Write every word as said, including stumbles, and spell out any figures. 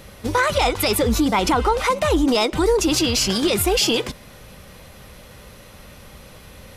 八元再送一百兆光宽带一年，活动截止十一月三十。